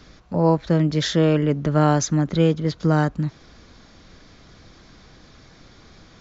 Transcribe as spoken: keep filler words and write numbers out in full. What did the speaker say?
оптом дешевле. Два смотреть бесплатно.